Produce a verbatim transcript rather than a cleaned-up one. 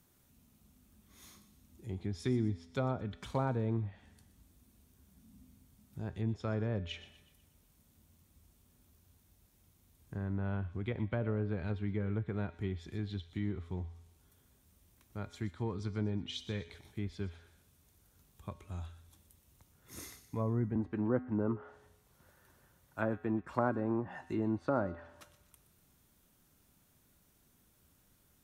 You can see we started cladding that inside edge, and uh, we're getting better as it as we go. Look at that piece, it is just beautiful. About three quarters of an inch thick piece of poplar. While Ruben's been ripping them, I've been cladding the inside.